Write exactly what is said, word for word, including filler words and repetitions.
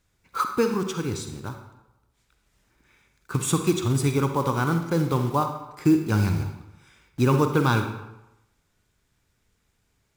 흑백으로 처리했습니다. 급속히 전 세계로 뻗어가는 팬덤과 그 영향력, 이런 것들 말고